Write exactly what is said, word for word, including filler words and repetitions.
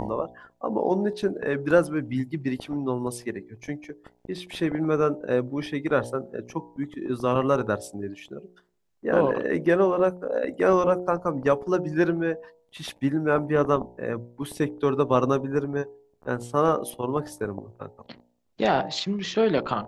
da var. Ama onun için e, biraz böyle bilgi birikiminin olması gerekiyor. Çünkü hiçbir şey bilmeden e, bu işe girersen e, çok büyük e, zararlar edersin diye düşünüyorum. Yani Doğru. e, genel olarak e, genel olarak kankam yapılabilir mi? Hiç bilmeyen bir adam e, bu sektörde barınabilir mi? Yani sana sormak isterim bunu kankam. Ya şimdi şöyle kanka.